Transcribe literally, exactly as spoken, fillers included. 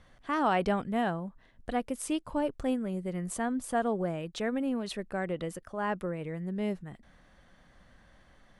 How, I don't know, but I could see quite plainly that in some subtle way Germany was regarded as a collaborator in the movement.